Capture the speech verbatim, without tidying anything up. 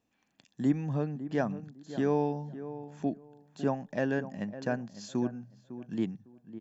Lim Hng Kiang Choe Fook Cheong Alan and Chan Sow Lin